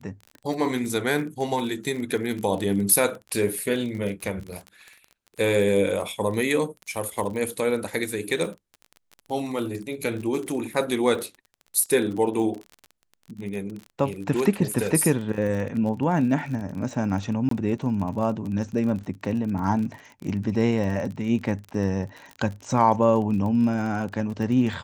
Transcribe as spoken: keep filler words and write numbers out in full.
هما من زمان، هما الاتنين مكملين بعض، يعني من ساعة فيلم كان آه حرامية، مش عارف حرامية في تايلاند حاجة زي كده. هما الاتنين كانوا دويتو لحد دلوقتي، ستيل برضو من يعني طب الدويتو تفتكر ممتاز. تفتكر آه، الموضوع ان احنا مثلا عشان هم بدايتهم مع بعض والناس دايما بتتكلم عن البداية قد ايه كانت آه، كانت صعبة، وان هم كانوا تاريخ